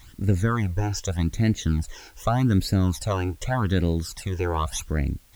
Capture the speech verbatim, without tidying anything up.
the very best of intentions, find themselves telling taradiddles to their offspring.